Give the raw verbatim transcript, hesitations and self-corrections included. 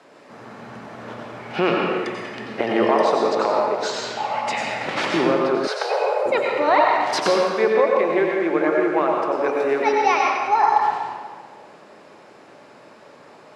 Hmm. And you're also what's called explorative. You love to explore. It's a book? It's supposed to be a book, and here to be whatever you want. Totally up to you. Like that book.